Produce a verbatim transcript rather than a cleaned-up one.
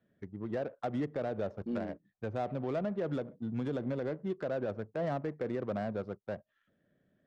कि वो यार अब ये करा जा सकता है, जैसा आपने बोला ना कि अब लग, मुझे लगने लगा कि ये करा जा सकता है, यहाँ पे एक करियर बनाया जा सकता है।